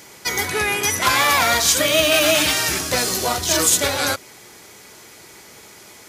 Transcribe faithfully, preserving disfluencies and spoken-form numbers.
The greatest Ashley, you better watch your step.